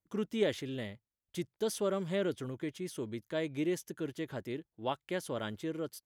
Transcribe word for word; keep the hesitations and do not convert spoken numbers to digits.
कृती आशिल्लें, चित्तस्वरम हे रचणुकेची सोबीतकाय गिरेस्त करचे खातीर वाक्यां स्वरांचेर रचतात.